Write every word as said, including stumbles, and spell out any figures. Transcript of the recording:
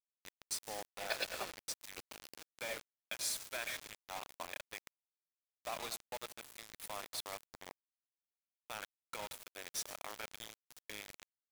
for their attempts to they were especially bad by it. I think that was one of the few fights where I thought, thank God for this. I remember being